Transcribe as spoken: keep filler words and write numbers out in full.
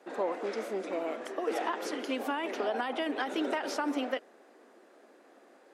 Important, isn't it? Oh, it's absolutely vital, and I don't. I think that's something that